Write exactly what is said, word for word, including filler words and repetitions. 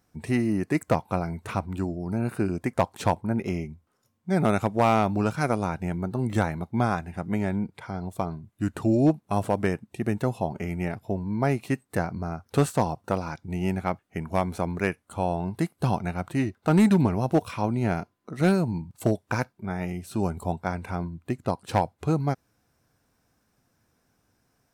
ที่ TikTok กำลังทำอยู่นั่นก็คือ TikTok Shop นั่นเองแน่นอนนะครับว่ามูลค่าตลาดเนี่ยมันต้องใหญ่มากๆนะครับไม่งั้นทางฝั่ง YouTube Alphabet ที่เป็นเจ้าของเองเนี่ยคงไม่คิดจะมาทดสอบตลาดนี้นะครับเห็นความสำเร็จของ TikTok นะครับที่ตอนนี้ดูเหมือนว่าพวกเขาเนี่ยเริ่มโฟกัสในส่วนของการทำ TikTok Shop เพิ่มมาก